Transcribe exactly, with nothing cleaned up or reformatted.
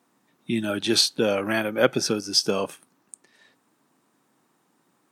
you know, just uh, random episodes of stuff.